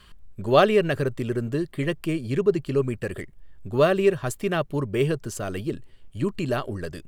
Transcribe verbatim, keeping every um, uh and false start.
குவாலியர் நகரத்திலிருந்து கிழக்கே இருபது கிலோமீட்டர்கள் குவாலியர் ஹஸ்தினாபூர் பேஹத் சாலையில் யூட்டிலா உள்ளது.